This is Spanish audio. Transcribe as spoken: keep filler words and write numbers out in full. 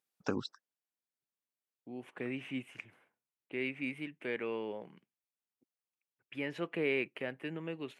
¿Te gusta? Uf, qué difícil, qué difícil, pero pienso que que antes no me gustaba